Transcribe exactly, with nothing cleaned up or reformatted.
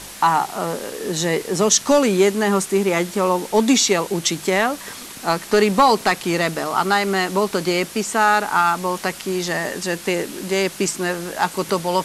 a že zo školy jedného z tých riaditeľov odišiel učiteľ, ktorý bol taký rebel. A najmä bol to dejepisár a bol taký, že, že tie dejepisné, ako to bolo